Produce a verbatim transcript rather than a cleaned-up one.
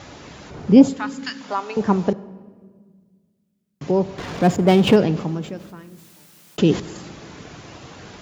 This trusted plumbing company both residential and commercial clients shades.